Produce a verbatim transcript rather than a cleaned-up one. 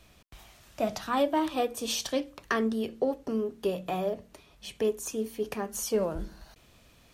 Der Treiber hält sich strikt an die OpenGL-Spezifikation.